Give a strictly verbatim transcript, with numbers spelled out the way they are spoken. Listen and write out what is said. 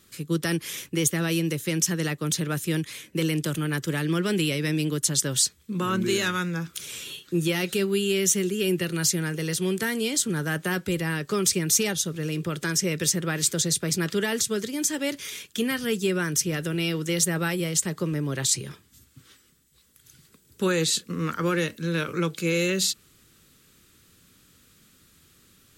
Ejecutan des de Avall en defensa de la conservación del entorno natural. Molt bon dia i benvinguts als dos. Bon, bon dia, Amanda. Ja que avui és el Dia Internacional de les Muntanyes, una data per a conscienciar sobre la importància de preservar estos espais naturals, voldrien saber quina rellevància doneu des d'Avall a esta commemoració. Pues, a veure, lo que és